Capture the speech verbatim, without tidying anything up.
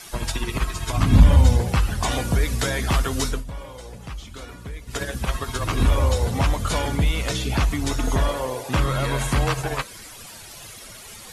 I'm a big bag hunter with the bow. She got a big bag, never drop it low. Mama called me and she happy with the grow. Never ever fall for it.